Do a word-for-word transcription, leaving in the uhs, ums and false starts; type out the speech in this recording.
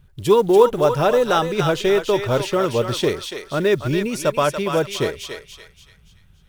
જો બોટ વધારે લાંબી હશે તો ઘર્ષણ વધશે અને ભીની સપાટી વધશે.